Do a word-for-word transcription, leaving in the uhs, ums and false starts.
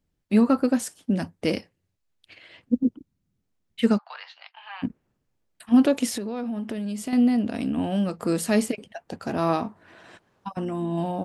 洋楽が好きになって、中学校ですね。うん。その時すごい本当ににせんねんだいの音楽最盛期だったから、あの